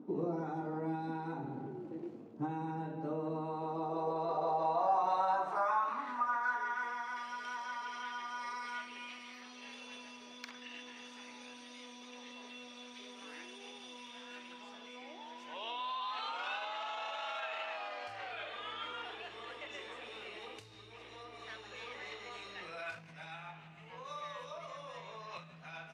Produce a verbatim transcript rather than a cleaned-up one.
วะระหะโตสัมมา